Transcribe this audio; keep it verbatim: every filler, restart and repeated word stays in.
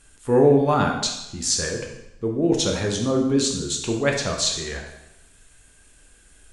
For all that, he said, the water has no business to wet us here.